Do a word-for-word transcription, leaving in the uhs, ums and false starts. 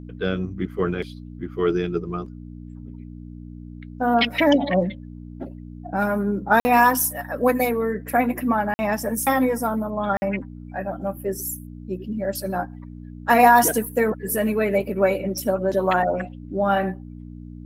done before next before the end of the month? Uh, apparently. Um, I asked when they were trying to come on, I asked, and Sandy is on the line. I don't know if his, he can hear us or not. I asked yeah. if there was any way they could wait until the July first